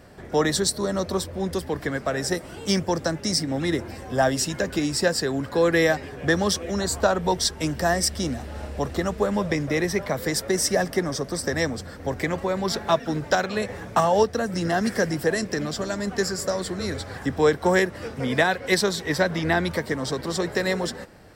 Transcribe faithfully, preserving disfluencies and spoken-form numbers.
Por eso estuve en otros puntos, porque me parece importantísimo. Mire, la visita que hice a Seúl, Corea, vemos un Starbucks en cada esquina. ¿Por qué no podemos vender ese café especial que nosotros tenemos? ¿Por qué no podemos apuntarle a otras dinámicas diferentes? No solamente es Estados Unidos, y poder coger, mirar esos, esa dinámica que nosotros hoy tenemos.